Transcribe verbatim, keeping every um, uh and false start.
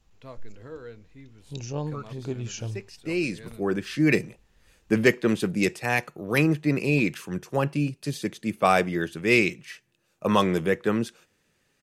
talking to her, and he was six days before the shooting. The victims of the attack ranged in age from twenty to sixty-five years of age. Among the victims,